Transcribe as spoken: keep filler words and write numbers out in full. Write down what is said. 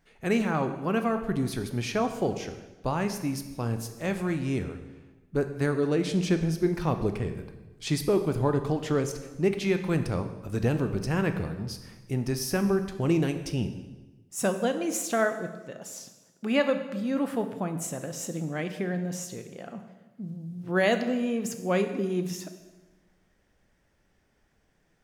Anyhow, one of our producers, Michelle Fulcher, buys these plants every year, but their relationship has been complicated. She spoke with horticulturist Nick Giaquinto of the Denver Botanic Gardens in December twenty nineteen. So let me start with this. We have a beautiful poinsettia sitting right here in the studio. Red leaves, white leaves,